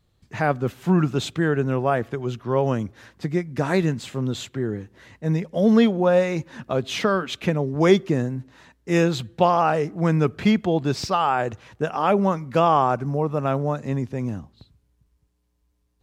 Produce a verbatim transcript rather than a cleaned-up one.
have the fruit of the Spirit in their life that was growing, to get guidance from the Spirit. And the only way a church can awaken is by when the people decide that I want God more than I want anything else.